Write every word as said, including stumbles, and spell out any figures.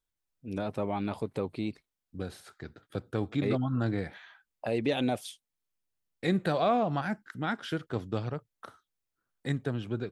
لا طبعا ناخد توكيل. بس كده، فالتوكيل هي... ضمان نجاح. هيبيع نفسه. انت اه معاك معاك شركة في ظهرك. انت مش بدأ